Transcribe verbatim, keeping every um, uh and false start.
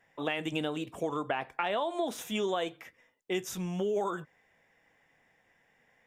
landing an elite quarterback. I almost feel like it's more